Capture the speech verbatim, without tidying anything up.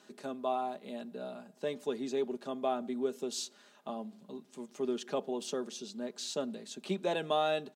to come by, and uh, thankfully he's able to come by and be with us um, for, for those couple of services next Sunday. So keep that in mind